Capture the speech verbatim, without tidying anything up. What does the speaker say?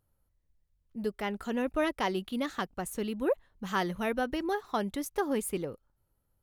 দোকানখনৰ পৰা কালি কিনা শাক পাচলিবোৰ ভাল হোৱাৰ বাবে মই সন্তুষ্ট হৈছিলোঁ।